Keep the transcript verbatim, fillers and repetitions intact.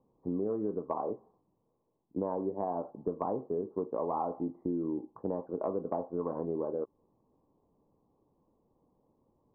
to mirror your device. Now you have devices, which allows you to connect with other devices around you, whether